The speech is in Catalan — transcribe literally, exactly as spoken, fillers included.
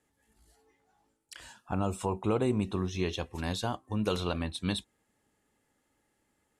En el folklore i mitologia japonesa, un dels elements més